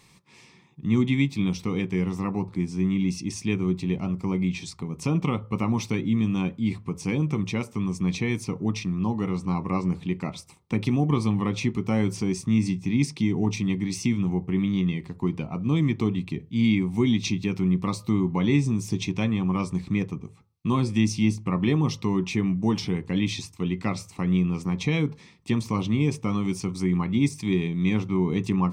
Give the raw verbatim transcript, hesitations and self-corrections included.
Неудивительно, что этой разработкой занялись исследователи онкологического центра, потому что именно их пациентам часто назначается очень много разнообразных лекарств. Таким образом, врачи пытаются снизить риски очень агрессивного применения какой-то одной методики и вылечить эту непростую болезнь с сочетанием разных методов. Но здесь есть проблема, что чем большее количество лекарств они назначают, тем сложнее становится взаимодействие между этим